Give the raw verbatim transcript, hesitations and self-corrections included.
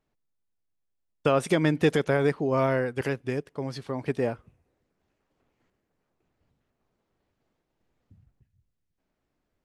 O sea, básicamente tratar de jugar de Red Dead como si fuera un G T A.